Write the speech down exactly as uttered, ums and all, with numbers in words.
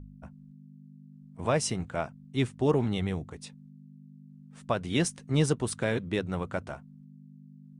Васенька, и впору мне мяукать. В подъезд не запускают бедного кота.